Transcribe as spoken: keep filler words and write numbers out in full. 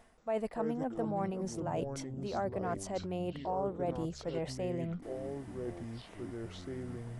By the coming of the morning's light, the Argonauts had made all ready for their sailing.